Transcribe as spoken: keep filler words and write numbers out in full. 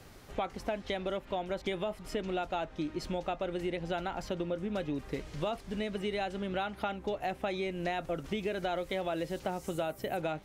Pakistan chamber of commerce के वफ्द से मुलाकात की। इस मौका पर वजीर खजाना असद उमर भी मौजूद थे। वफ्द ने वजीर आज़म इमरान खान को एफ आई ए, नैब और दीगर इदारों के हवाले से तहफ़्फ़ुज़ात से आगाह